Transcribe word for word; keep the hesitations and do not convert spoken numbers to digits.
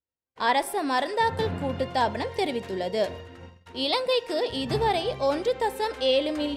அரச மருந்தாக்கல் கூட்டுத்தாபனம் தெரிவித்துள்ளது. இலங்கைக்கு இதுவரை ஒன்று தசம் ஏழு மில்லியன்